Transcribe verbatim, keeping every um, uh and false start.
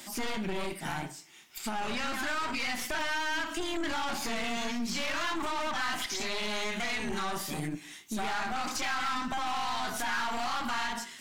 chcę brykać. Co ja zrobię z takim losem? Wzięłam chłopa z krzywym nosem. Ja go chciałam pocałować,